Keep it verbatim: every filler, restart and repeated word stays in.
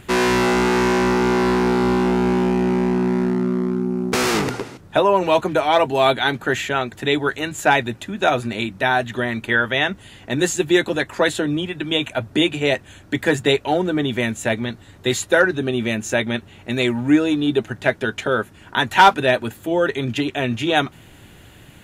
Hello and welcome to Autoblog. I'm Chris Shunk. Today we're inside the two thousand eight Dodge Grand Caravan, and this is a vehicle that Chrysler needed to make a big hit because they own the minivan segment, they started the minivan segment, and they really need to protect their turf. On top of that, with Ford and, G and G M